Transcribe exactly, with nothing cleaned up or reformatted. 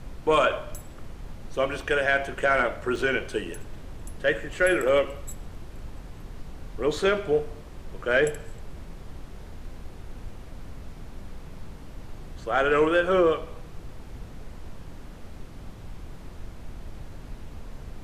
But, so I'm just going to have to kind of present it to you. Take your trailer hook, real simple, okay? Slide it over that hook.